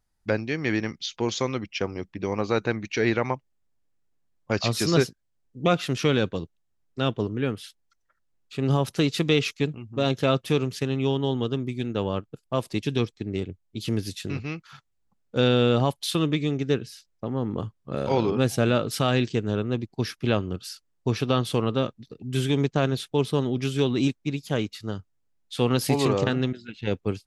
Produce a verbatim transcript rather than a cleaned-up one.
Ben diyorum ya benim spor salonu bütçem yok. Bir de ona zaten bütçe ayıramam. Aslında Açıkçası. s- bak şimdi şöyle yapalım. Ne yapalım biliyor musun? Şimdi hafta içi beş gün. Hı hı. Belki atıyorum senin yoğun olmadığın bir gün de vardır. Hafta içi dört gün diyelim ikimiz Hı için de. hı. Ee, hafta sonu bir gün gideriz. Tamam mı? Ee, Olur. mesela sahil kenarında bir koşu planlarız. Koşudan sonra da düzgün bir tane spor salonu ucuz yolla ilk bir iki ay için ha. Sonrası Olur için abi. kendimiz de şey yaparız.